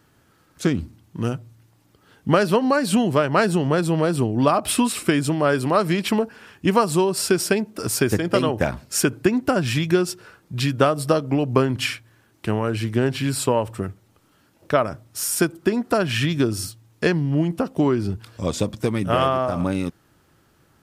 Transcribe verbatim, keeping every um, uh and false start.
Sim, né? Mas vamos mais um, vai, mais um, mais um, mais um. O Lapsus fez um, mais uma vítima e vazou sessenta, sessenta não, setenta gigas de dados da Globant, que é uma gigante de software. Cara, setenta gigas é muita coisa. Ó, só para ter uma ideia ah... do tamanho